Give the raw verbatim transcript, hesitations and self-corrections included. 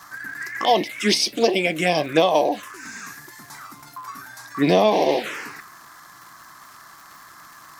Oh, you're splitting again. No. No.